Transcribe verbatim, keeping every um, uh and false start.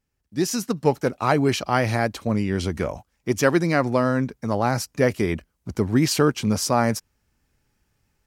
This is the book that I wish I had twenty years ago. It's everything I've learned in the last decade with the research and the science.